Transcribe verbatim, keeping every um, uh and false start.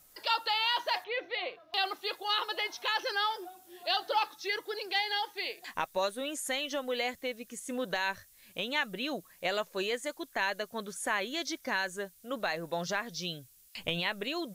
Eu tenho essa aqui, fi. Eu não fico com arma dentro de casa, não. Eu troco tiro com ninguém, não, fi. Após o incêndio, a mulher teve que se mudar. Em abril, ela foi executada quando saía de casa no bairro Bom Jardim. Em abril,